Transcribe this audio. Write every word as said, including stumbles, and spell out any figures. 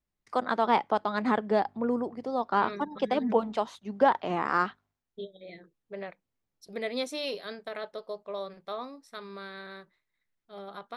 Diskon atau kayak potongan harga melulu gitu loh, Kak. Hmm. Kan kitanya boncos juga ya. Iya, ya, benar. Sebenarnya sih antara toko kelontong sama uh, apa